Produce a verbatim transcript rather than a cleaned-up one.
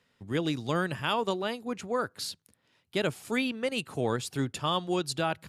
Really learn how the language works. Get a free mini course through tom woods dot